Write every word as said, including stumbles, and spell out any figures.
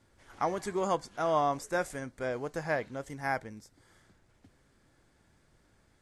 I went to go help um Stefan, but what the heck? Nothing happens.